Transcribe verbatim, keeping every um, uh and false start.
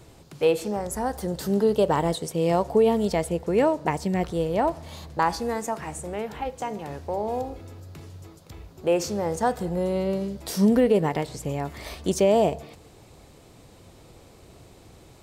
내쉬면서 등 둥글게 말아주세요. 고양이 자세고요. 마지막이에요. 마시면서 가슴을 활짝 열고 내쉬면서 등을 둥글게 말아주세요. 이제